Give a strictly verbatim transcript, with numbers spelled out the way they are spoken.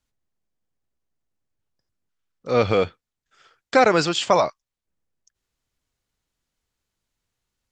Aham. Cara, mas vou te falar.